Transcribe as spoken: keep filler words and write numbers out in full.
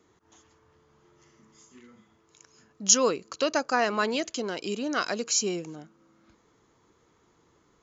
джой кто такая монеткина ирина алексеевна